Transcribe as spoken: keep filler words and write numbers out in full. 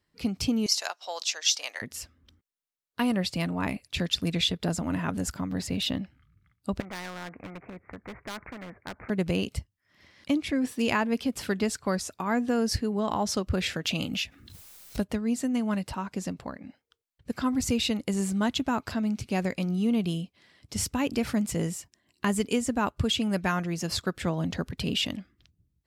continues to uphold church standards. I understand why church leadership doesn't want to have this conversation. Open dialogue indicates that this doctrine is up for debate. In truth, the advocates for discourse are those who will also push for change. But the reason they want to talk is important. The conversation is as much about coming together in unity, despite differences, as it is about pushing the boundaries of scriptural interpretation.